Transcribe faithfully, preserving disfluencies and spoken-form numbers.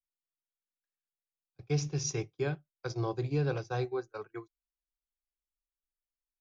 Aquesta séquia es nodria de les aigües del riu Sil.